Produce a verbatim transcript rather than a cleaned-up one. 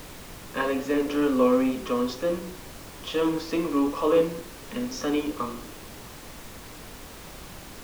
Alexandra Laurie Johnston, Cheng Xinru Colin, and Sunny Ang.